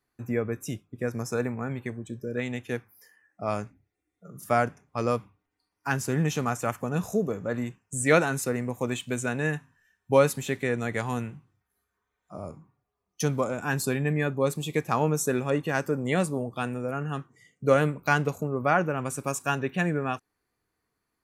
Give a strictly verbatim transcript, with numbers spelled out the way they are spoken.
دیابتی. یکی از مسائل مهمی که وجود داره اینه که فرد حالا انسولینش رو مصرف کنه خوبه، ولی زیاد انسولین به خودش بزنه باعث میشه که ناگهان چون با انسولین میاد باعث میشه که تمام سلول هایی که حتی نیاز به اون قند دارن هم دائم قند خون رو بردارن و سپس قند کمی به مغز